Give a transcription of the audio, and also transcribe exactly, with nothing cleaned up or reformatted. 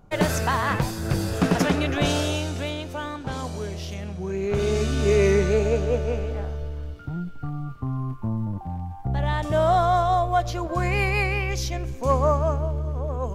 That's when you drink, drink from the wishing well. But I know what you're wishing for.